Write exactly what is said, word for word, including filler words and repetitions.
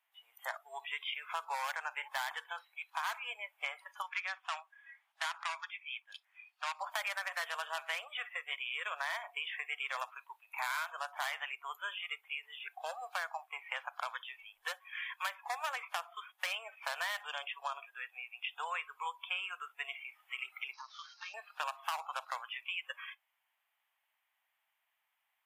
O objetivo agora, na verdade, é transferir para o I N S S essa obrigação da prova de vida. Então, a portaria, na verdade, ela já vem de fevereiro, né? Desde fevereiro ela foi publicada, ela traz ali todas as diretrizes de como vai acontecer essa prova de vida, mas como ela está suspensa, né, durante o ano de dois mil e vinte e dois, o bloqueio dos benefícios, ele está suspenso pela falta da prova de vida.